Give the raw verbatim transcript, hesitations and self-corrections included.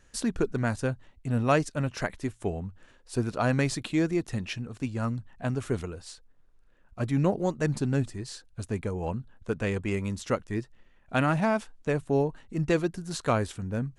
Firstly, put the matter in a light and attractive form, so that I may secure the attention of the young and the frivolous. I do not want them to notice, as they go on, that they are being instructed, and I have, therefore, endeavoured to disguise from them